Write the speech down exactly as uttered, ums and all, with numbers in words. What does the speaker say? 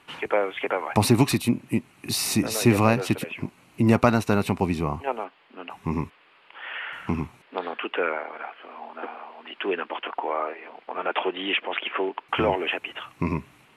ce qui n'est pas, pas vrai. Pensez-vous que c'est une, une c'est, non, non, c'est vrai c'est, il n'y a pas d'installation provisoire? Non, non, non, non. Mmh. Mmh. Non, non, tout, euh, voilà, on, a, on dit tout et n'importe quoi. Et on en a trop dit et je pense qu'il faut clore mmh. le chapitre. Mmh.